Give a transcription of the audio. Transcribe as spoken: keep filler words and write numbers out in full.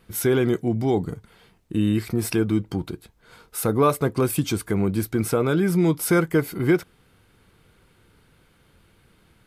целями у Бога, и их не следует путать. Согласно классическому диспенсионализму, церковь Ветхого